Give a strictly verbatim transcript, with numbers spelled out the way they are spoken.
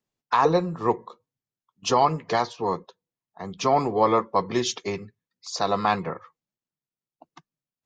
Alan Rook, John Gasworth and John Waller published in "Salamander".